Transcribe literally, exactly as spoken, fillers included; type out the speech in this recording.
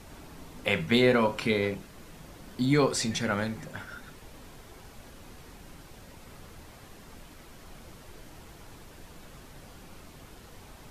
È vero che io sinceramente...